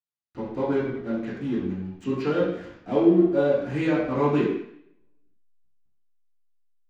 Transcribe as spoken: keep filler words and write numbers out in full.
تنتظر الكثير من سولشاير، أو آآ هي راضية؟